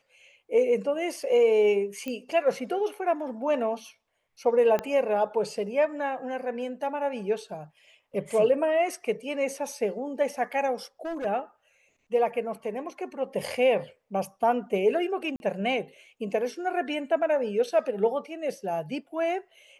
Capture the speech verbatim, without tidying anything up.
Eh, entonces, eh, sí, claro, si todos fuéramos buenos sobre la Tierra, pues sería una una herramienta maravillosa. El Sí, problema es que tiene esa segunda, esa cara oscura de la que nos tenemos que proteger bastante. Es lo mismo que Internet. Internet es una herramienta maravillosa, pero luego tienes la deep web